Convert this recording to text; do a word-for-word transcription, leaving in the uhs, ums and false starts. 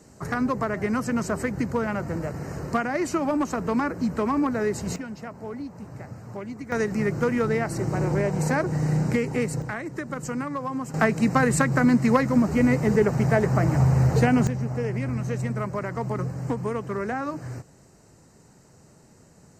Trabajando para que no se nos afecte y puedan atender. Para eso vamos a tomar y tomamos la decisión ya política, política del directorio de ACE para realizar, que es a este personal lo vamos a equipar exactamente igual como tiene el del Hospital Español. Ya no sé si ustedes vieron, no sé si entran por acá o por, por otro lado.